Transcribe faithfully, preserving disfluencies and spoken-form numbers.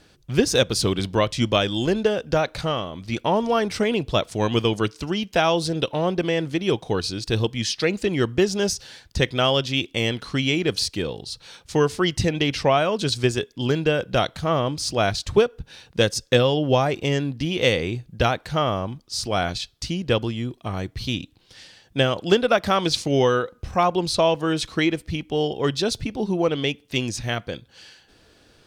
This episode is brought to you by lynda dot com, the online training platform with over three thousand on-demand video courses to help you strengthen your business, technology, and creative skills. For a free ten-day trial, just visit lynda dot com slash twip. That's L Y N D A dot com slash T W I P. Now, lynda dot com is for problem solvers, creative people, or just people who want to make things happen.